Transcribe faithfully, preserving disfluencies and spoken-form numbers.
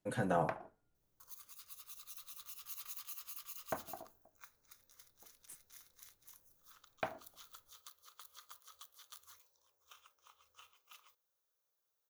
能看到。